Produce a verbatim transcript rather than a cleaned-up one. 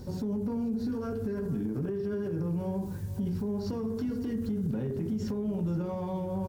Sont donc sur la terre dure légèrement, ils font sortir ces petites bêtes qui sont dedans.